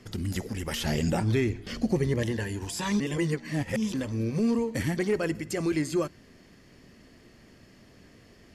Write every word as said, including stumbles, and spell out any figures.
tuminje kule bashaenda kuko benye balinda Irusangi na benye na Mumuro benye balipitia mwile ziwa